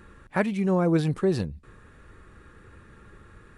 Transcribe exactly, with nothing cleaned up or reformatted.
How did you know I was in prison?